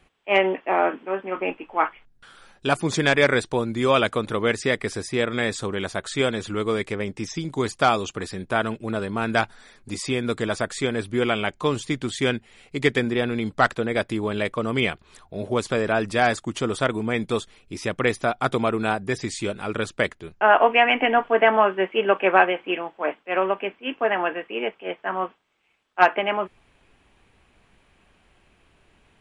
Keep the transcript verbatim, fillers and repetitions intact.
en uh, dos mil veinticuatro. La funcionaria respondió a la controversia que se cierne sobre las acciones luego de que veinticinco estados presentaron una demanda diciendo que las acciones violan la Constitución y que tendrían un impacto negativo en la economía. Un juez federal ya escuchó los argumentos y se apresta a tomar una decisión al respecto. Uh, obviamente no podemos decir lo que va a decir un juez, pero lo que sí podemos decir es que estamos uh, tenemos